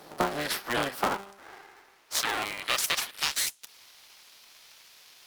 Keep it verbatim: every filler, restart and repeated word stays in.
but it was really fun. So that's